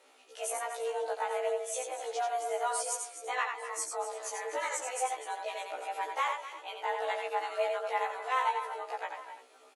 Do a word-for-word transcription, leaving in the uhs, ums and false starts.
y que se han adquirido un total de veintisiete millones de dosis de vacunas contra el sarampión, las que dicen no tienen por qué faltar, en tanto la jefa de gobierno Clara Brugada informó que a partir